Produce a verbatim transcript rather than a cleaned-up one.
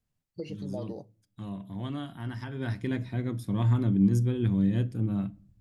تخش في بالظبط. الموضوع. اه هو انا انا حابب احكي لك حاجه بصراحه. انا بالنسبه للهوايات، انا